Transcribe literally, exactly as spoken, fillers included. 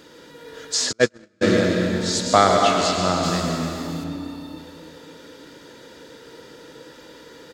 Sledujme je spáči známení.